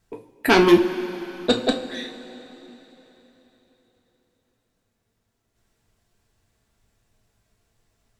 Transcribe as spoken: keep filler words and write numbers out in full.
Cami.